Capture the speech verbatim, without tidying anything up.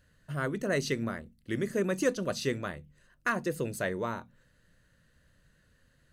มหาวิทยาลัยเชียงใหม่หรือไม่เคยมาเที่ยวจังหวัดเชียงใหม่อาจจะสงสัยว่า